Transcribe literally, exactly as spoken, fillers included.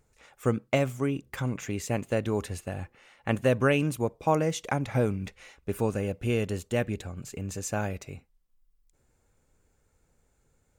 From every country sent their daughters there, and their brains were polished and honed before they appeared as debutantes in society.